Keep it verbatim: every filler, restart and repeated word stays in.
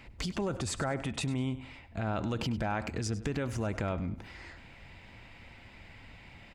People have described it to me, uh, looking back, as a bit of like um,